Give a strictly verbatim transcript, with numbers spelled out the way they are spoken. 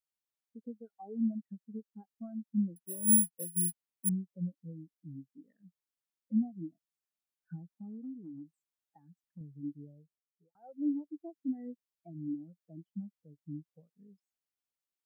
because they're all in one trusted platform and you're growing your business infinitely easier. Imagine it. High quality leads, fast closing deals, wildly happy customers, and more benchmark breaking quarters.